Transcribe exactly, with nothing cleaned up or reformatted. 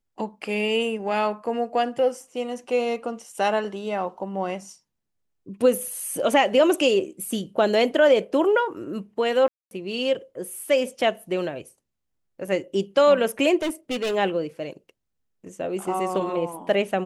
Okey, guau, ¿cómo cuántos tienes que contestar al día o cómo es? Pues, o sea, digamos que sí, cuando entro de turno, mm, puedo recibir seis chats de una vez. O sea, y todos Oh, los clientes piden algo diferente. Entonces, a veces eso me oh, estresa